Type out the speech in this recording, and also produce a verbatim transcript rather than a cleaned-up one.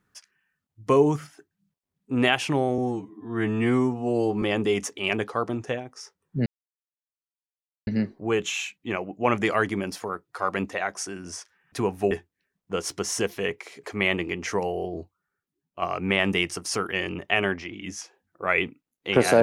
both national renewable mandates and a carbon tax. Mm-hmm. Which, you know, one of the arguments for a carbon tax is to avoid the specific command and control uh, mandates of certain energies, right? And